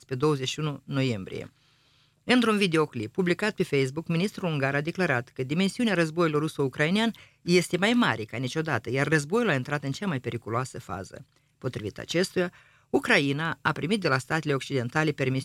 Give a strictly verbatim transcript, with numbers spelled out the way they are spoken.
pe douăzeci și unu noiembrie. Într-un videoclip publicat pe Facebook, ministrul ungar a declarat că dimensiunea războiului ruso-ucrainean este mai mare ca niciodată, iar războiul a intrat în cea mai periculoasă fază. Potrivit acestuia, Ucraina a primit de la statele occidentale permisiune